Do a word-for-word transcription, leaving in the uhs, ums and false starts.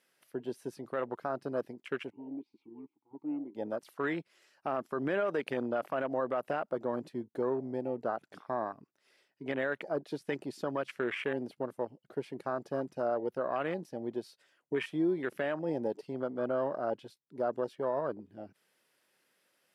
for just this incredible content. I think Church at Home is a wonderful program. Again, that's free. Uh, for Minnow, they can uh, find out more about that by going to go minnow dot com. Again, Eric, I just thank you so much for sharing this wonderful Christian content uh, with our audience, and we just wish you, your family, and the team at Minnow, uh, just God bless you all, and uh,